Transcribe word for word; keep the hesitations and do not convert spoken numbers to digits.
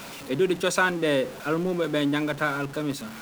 e duuɗi cosaan ɓe almuɓe ɓe jangata alkamisa